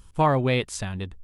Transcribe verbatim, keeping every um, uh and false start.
Far away it sounded,